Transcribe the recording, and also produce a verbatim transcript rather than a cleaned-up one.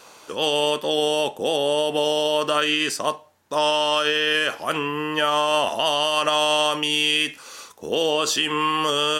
上等弘法大サッタエハンニャハラミコシンム